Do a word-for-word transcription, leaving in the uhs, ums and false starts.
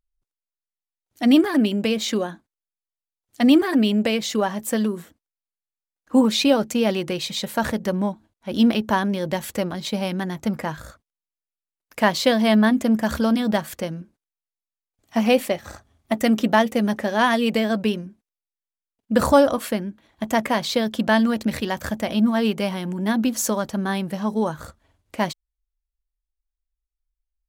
אני מאמין בישוע. אני מאמין בישוע הצלוב. הוא הושיע אותי על ידי ששפך את דמו. האם אי פעם נרדפתם על שהאמנתם כך? כאשר האמנתם כך לא נרדפתם. ההפך, אתם קיבלתם הכרה על ידי רבים. בכל אופן, עתה כאשר קיבלנו את מחילת חטאינו על ידי האמונה בבשורת המים והרוח, כאשר